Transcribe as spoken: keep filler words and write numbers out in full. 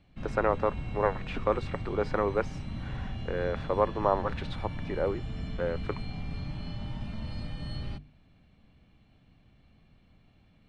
تالتة ثانوي يعتبر ما رحتش خالص، رحت اولى ثانوي بس. آه، فبرضه ما عملتش صحاب كتير قوي آه، في